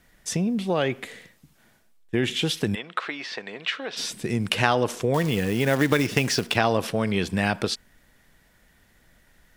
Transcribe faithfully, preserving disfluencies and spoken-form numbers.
seems like there's just an increase in interest in California. You know, everybody thinks of California as Napa.